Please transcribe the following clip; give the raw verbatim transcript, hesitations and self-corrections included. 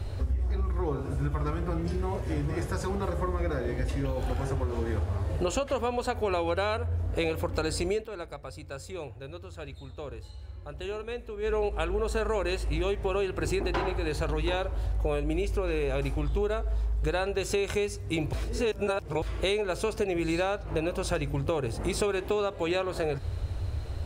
El rol del departamento andino en esta segunda reforma agraria que ha sido propuesta por el gobierno. Nosotros vamos a colaborar en el fortalecimiento de la capacitación de nuestros agricultores. Anteriormente hubieron algunos errores y hoy por hoy el presidente tiene que desarrollar con el ministro de Agricultura grandes ejes en la sostenibilidad de nuestros agricultores y sobre todo apoyarlos en el